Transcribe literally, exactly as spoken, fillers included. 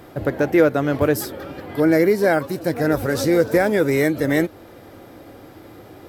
Expectativa también por eso. Con la grilla de artistas que han ofrecido este año, evidentemente